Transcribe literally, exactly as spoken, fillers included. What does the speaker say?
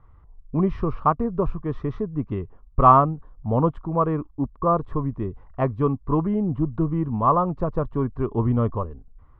উনিশশো ষাটের দশকের শেষের দিকে প্রাণ মনোজ কুমারের উপকার ছবিতে একজন প্রবীণ যুদ্ধবীর মালাং চাচার চরিত্রে অভিনয় করেন।